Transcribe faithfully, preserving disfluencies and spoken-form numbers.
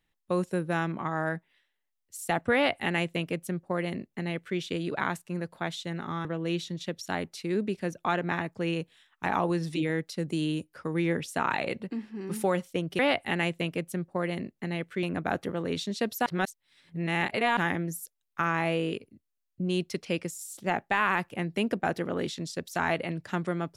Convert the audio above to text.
both of them are separate. And I think it's important, and I appreciate you asking the question on relationship side too, because automatically I always veer to the career side mm-hmm. before thinking it. And I think it's important, and I appreciate about the relationship side. And at times I need to take a step back and think about the relationship side and come from a